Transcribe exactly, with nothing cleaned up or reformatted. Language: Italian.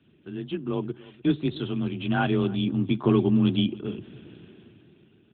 Legge il blog. Io stesso sono originario di un piccolo comune di eh,